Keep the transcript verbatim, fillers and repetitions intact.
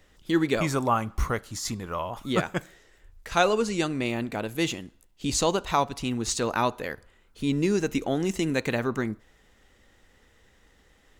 Here we go. He's a lying prick. He's seen it all. Yeah. Kylo as a young man got a vision. He saw that Palpatine was still out there. He knew that the only thing that could ever bring